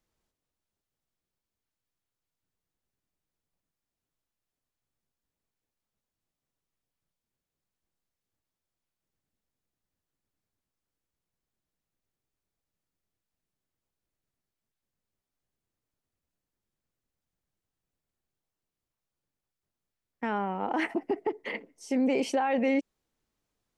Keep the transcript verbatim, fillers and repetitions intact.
Aa, şimdi işler değişti.